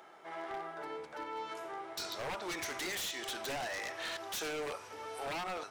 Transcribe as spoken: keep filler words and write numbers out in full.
I want to introduce you today to one of